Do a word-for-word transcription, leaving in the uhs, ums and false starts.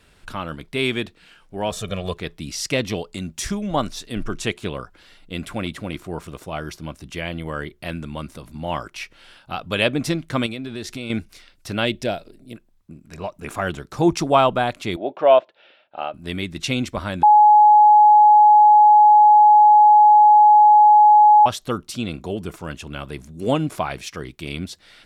Connor McDavid. We're also going to look at the schedule in two months in particular in twenty twenty-four for the Flyers, the month of January and the month of March. Uh, but Edmonton coming into this game tonight, uh, you know, they, they fired their coach a while back, Jay Woodcroft. Uh, they made the change behind the plus thirteen in goal differential now. They've won five straight games.